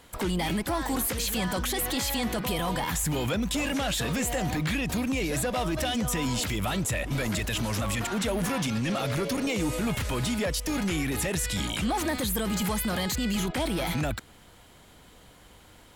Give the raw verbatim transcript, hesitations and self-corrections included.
Kulinarny konkurs Świętokrzyskie Święto Pieroga. Słowem kiermasze, występy, gry, turnieje, zabawy, tańce i śpiewańce. Będzie też można wziąć udział w rodzinnym agroturnieju lub podziwiać turniej rycerski. Można też zrobić własnoręcznie biżuterię. Na